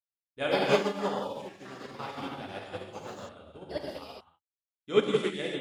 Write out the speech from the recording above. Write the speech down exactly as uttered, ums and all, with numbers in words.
两人结婚后，适时的对他影响来生活上的很多变化，尤其是年龄。